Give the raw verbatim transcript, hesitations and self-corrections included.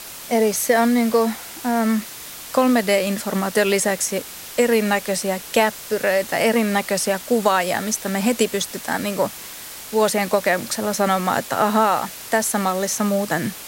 Eli se on niin kuin, ähm, kolme D-informaation lisäksi erinäköisiä käppyröitä, erinäköisiä kuvaajia, mistä me heti pystytään niin kuin vuosien kokemuksella sanomaan, että ahaa, tässä mallissa muuten